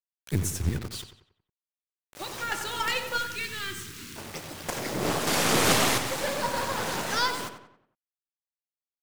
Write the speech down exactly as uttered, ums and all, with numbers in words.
Inszeniertes. Guck mal, so einfach geht es!